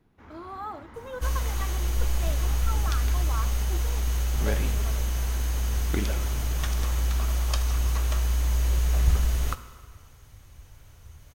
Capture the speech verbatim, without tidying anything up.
เออกูไม่รู้จะทำยังไงมันรู้สึกเจ๊ต้องเข้าร้านปะวะกูก็ very we love